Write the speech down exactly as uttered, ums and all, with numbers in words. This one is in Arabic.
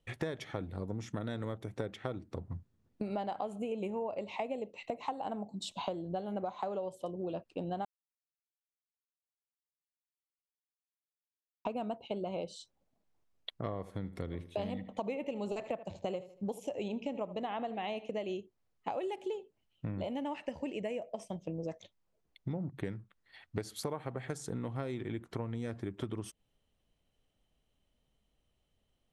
تحتاج حل، هذا مش معناه انه ما بتحتاج حل طبعا. ما انا قصدي اللي هو الحاجه اللي بتحتاج حل انا ما كنتش بحل، ده اللي انا بحاول اوصله لك، ان انا حاجه ما تحلهاش. اه فهمت عليك. فاهم؟ طبيعه المذاكره بتختلف. بص يمكن ربنا عمل معايا كده ليه، هقول لك ليه. م. لان انا واحده خلقي ضيق اصلا في المذاكره. ممكن، بس بصراحة بحس انه هاي الالكترونيات اللي بتدرس